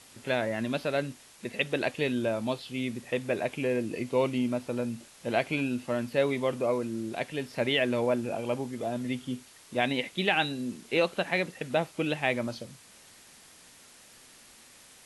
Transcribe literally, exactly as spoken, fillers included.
فكرة يعني مثلا بتحب الاكل المصري، بتحب الاكل الايطالي مثلا، الاكل الفرنساوي برضو، او الاكل السريع اللي هو اللي اغلبه بيبقى امريكي؟ يعني احكي لي عن ايه اكتر حاجة بتحبها في كل حاجة مثلا.